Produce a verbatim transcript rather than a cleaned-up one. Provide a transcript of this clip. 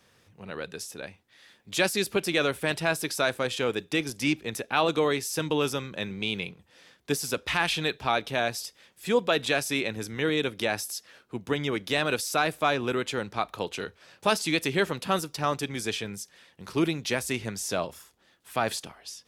when I read this today. Jesse has put together a fantastic sci-fi show that digs deep into allegory, symbolism, and meaning. This is a passionate podcast fueled by Jesse and his myriad of guests who bring you a gamut of sci-fi, literature, and pop culture. Plus, you get to hear from tons of talented musicians, including Jesse himself. Five stars.